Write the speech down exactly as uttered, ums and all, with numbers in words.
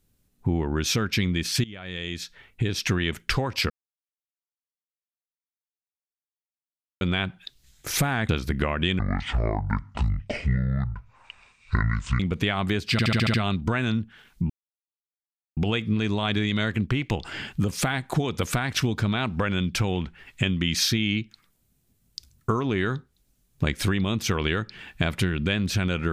who were researching the C I A's history of torture. And that fact, as The Guardian, it was hard to conclude anything but the obvious. John Brennan blatantly lied to the American people. The fact, quote, the facts will come out, Brennan told N B C earlier, like three months earlier, after then Senator